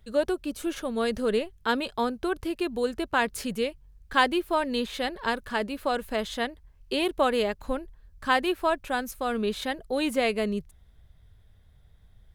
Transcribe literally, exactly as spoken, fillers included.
বিগত কিছু সময় ধরে আমি অন্তর থেকে বলতে পারছি যে khadi for nation R khadi for fashion এর পরে এখন খাদি ফর ট্রান্সফরমেশন ওই জায়গা নিচ্ছে।